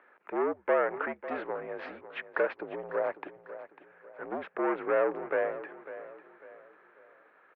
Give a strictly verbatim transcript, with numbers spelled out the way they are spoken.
The old barn creaked dismally as each gust of wind racked it, and loose boards rattled and banged.